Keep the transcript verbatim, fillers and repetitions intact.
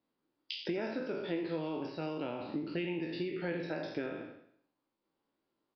The assets of Pencore were sold off, including the few prototypes built.